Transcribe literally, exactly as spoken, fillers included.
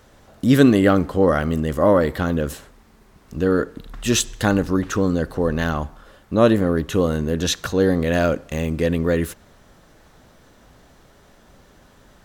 even the young core, I mean, they've already kind of, they're just kind of retooling their core now. Not even retooling, they're just clearing it out and getting ready for